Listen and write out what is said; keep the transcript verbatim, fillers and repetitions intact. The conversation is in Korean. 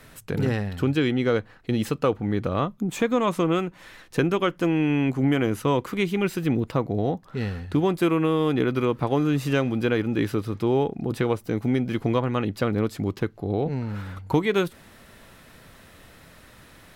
때는 예. 존재 의미가 굉장히 있었다고 봅니다. 최근 와서는 젠더 갈등 국면에서 크게 힘을 쓰지 못하고 예. 두 번째로는 예를 들어 박원순 시장 문제나 이런 데 있어서도 뭐 제가 봤을 때는 국민들이 공감할 만한 입장을 내놓지 못했고 음. 거기에 대해서